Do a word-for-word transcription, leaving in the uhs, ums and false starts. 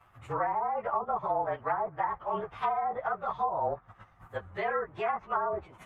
drag on the hull and ride back on the pad of the hull, the better gas mileage and